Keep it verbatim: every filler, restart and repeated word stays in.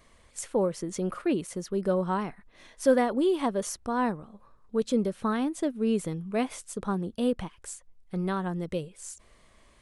These forces increase as we go higher, so that we have a spiral which in defiance of reason rests upon the apex and not on the base.